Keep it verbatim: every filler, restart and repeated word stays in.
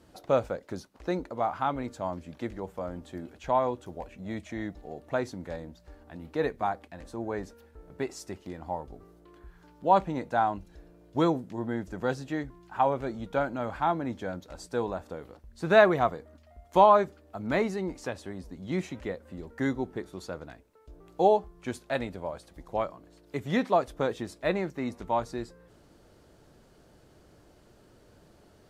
That's perfect, because think about how many times you give your phone to a child to watch YouTube or play some games, and you get it back and it's always a bit sticky and horrible. Wiping it down will remove the residue, however, you don't know how many germs are still left over. So there we have it. Five amazing accessories that you should get for your Google Pixel seven a, or just any device, to be quite honest. If you'd like to purchase any of these devices,